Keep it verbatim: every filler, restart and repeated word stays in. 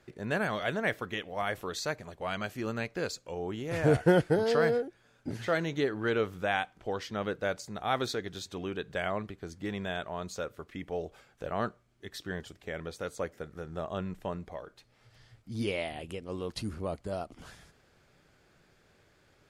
And then I and then I forget why for a second. Like, why am I feeling like this? Oh yeah, I'm trying I'm trying to get rid of that portion of it. That's obviously I could just dilute it down, because getting that on set for people that aren't experienced with cannabis, that's like the the, the unfun part. Yeah, getting a little too fucked up.